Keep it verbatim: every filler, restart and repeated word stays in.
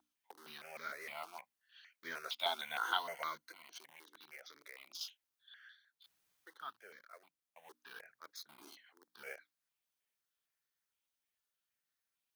You know that, yeah, I'm not really understanding that. However, I'll do it if it means we can get some gains. I think I'd do it. I would, I would do it. Absolutely, I would do it.